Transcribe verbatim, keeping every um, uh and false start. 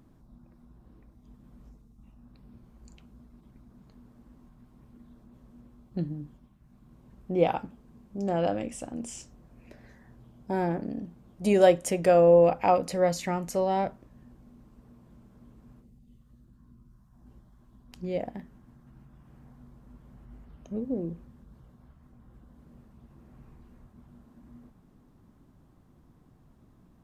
Hmm. Yeah. No, that makes sense. Um, do you like to go out to restaurants a lot? Yeah. Ooh.